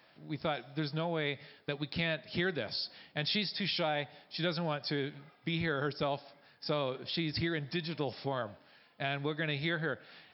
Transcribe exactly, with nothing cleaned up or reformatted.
we thought, there's no way that we can't hear this. And she's too shy. She doesn't want to be here herself. So she's here in digital form. And we're going to hear her.